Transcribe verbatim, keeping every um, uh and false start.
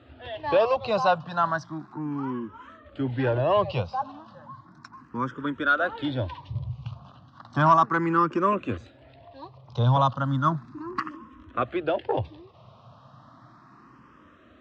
Tu é Luquinhas, sabe empinar mais que o, que, que o Bia, não é, Luquinhas? Eu acho que eu vou empinar daqui, João. Quer enrolar pra mim não aqui não, Luquinhas? Hum? Quer enrolar pra mim não? Não. Rapidão, pô.